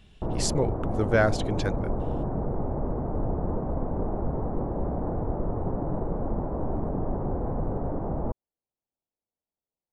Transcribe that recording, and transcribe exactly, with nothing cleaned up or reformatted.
He smoked with a vast contentment.